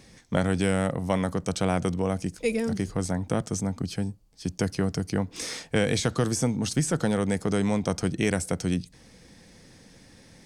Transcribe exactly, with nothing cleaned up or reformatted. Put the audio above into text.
mert hogy uh, vannak ott a családodból, akik, akik hozzánk tartoznak, úgyhogy, úgyhogy tök jó, tök jó. Uh, és akkor viszont most visszakanyarodnék oda, hogy mondtad, hogy érezted, hogy így